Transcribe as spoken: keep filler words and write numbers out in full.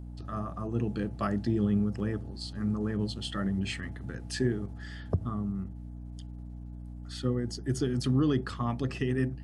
uh, a little bit by dealing with labels, and the labels are starting to shrink a bit too. Um, so it's it's a, it's a really complicated